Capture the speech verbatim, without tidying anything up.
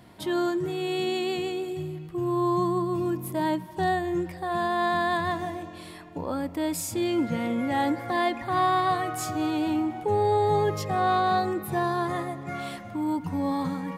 祝你不再分开，我的心仍然害怕，情不常在，不过